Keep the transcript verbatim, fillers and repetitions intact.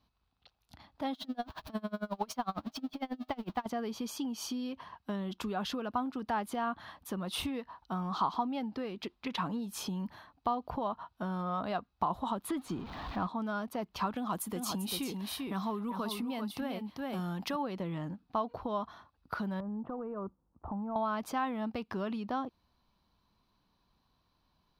但是呢，嗯，我想今天带给大家的一些信息，嗯，主要是为了帮助大家怎么去，嗯，好好面对这这场疫情，包括，嗯，要保护好自己，然后呢，再调整好自己的情绪，然后如何去面对，嗯，周围的人，包括可能周围有朋友啊、家人被隔离的。